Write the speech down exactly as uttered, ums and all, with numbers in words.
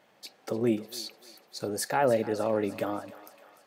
the leaves. So the skylight is already gone.